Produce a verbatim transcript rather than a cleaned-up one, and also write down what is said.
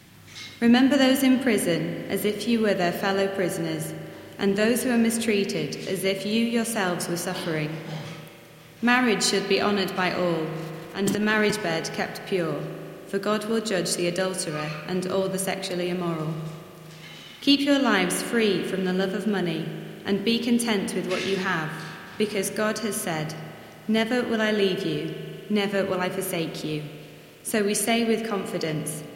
Remember those in prison as if you were their fellow prisoners, and those who are mistreated as if you yourselves were suffering. Marriage should be honoured by all, and the marriage bed kept pure, for God will judge the adulterer and all the sexually immoral. Keep your lives free from the love of money, and be content with what you have, because God has said, "Never will I leave you, never will I forsake you." So we say with confidence,